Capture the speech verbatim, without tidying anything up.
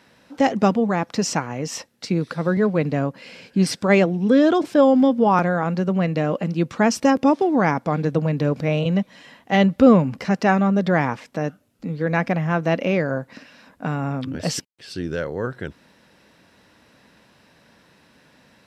that bubble wrap to size to cover your window. You spray a little film of water onto the window and you press that bubble wrap onto the window pane and boom, cut down on the draft. That you're not going to have that air. Um, I see that working.